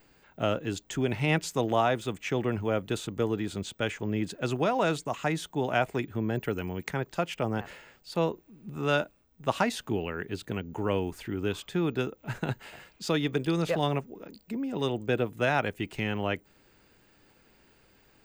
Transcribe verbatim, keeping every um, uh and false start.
uh, is to enhance the lives of children who have disabilities and special needs, as well as the high school athlete who mentor them. And we kind of touched on that. So the the high schooler is going to grow through this too. To, so you've been doing this yep. long enough. Give me a little bit of that if you can, like